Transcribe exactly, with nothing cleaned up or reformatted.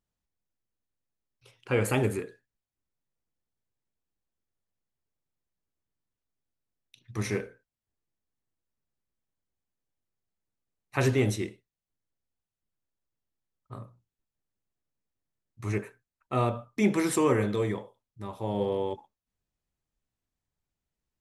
它有三个字，不是，它是电器啊，不是，呃，并不是所有人都有，然后